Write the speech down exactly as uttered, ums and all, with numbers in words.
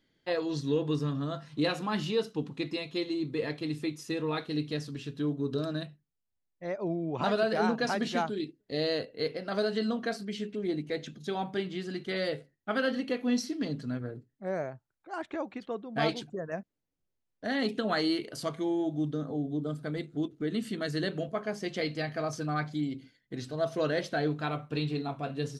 É, os lobos, aham. E as magias, pô, porque tem aquele, aquele feiticeiro lá que ele quer substituir o Gul'dan, né? É o Na verdade, ele não Radgar, quer Radgar. substituir. É, é- é- na verdade, ele não quer substituir. Ele quer, tipo, ser um aprendiz. Ele quer. Na verdade, ele quer conhecimento, né, velho? É. Acho que é o que todo Aí, mago tipo. quer, né? É, então, aí. Só que o Gul'dan, o Gul'dan fica meio puto com ele, enfim, mas ele é bom pra cacete. Aí tem aquela cena lá que eles estão na floresta, aí o cara prende ele na parede assim.